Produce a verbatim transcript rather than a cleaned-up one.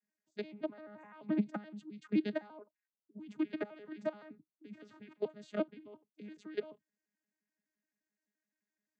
saying no matter how many times we tweet it out, we tweet it out every time because we want to show people it's real.